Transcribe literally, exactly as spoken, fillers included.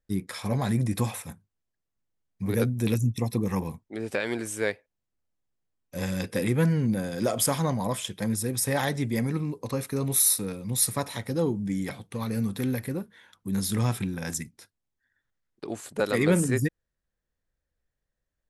عليك، حرام عليك، دي تحفة. بت... بجد لازم تروح تجربها. بتتعمل ازاي؟ آه تقريبا. آه لا بصراحة انا ما اعرفش بتعمل ازاي، بس هي عادي بيعملوا القطايف كده نص نص فتحة كده، وبيحطوا عليها نوتيلا كده، وينزلوها في الزيت. اوف، ده لما تقريبا الزيت. الزيت